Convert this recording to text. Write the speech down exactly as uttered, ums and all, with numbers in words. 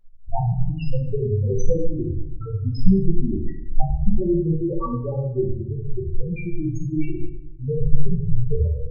আমরা